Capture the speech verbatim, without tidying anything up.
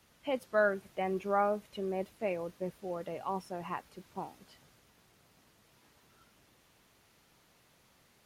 Pittsburgh then drove to midfield before they also had to punt.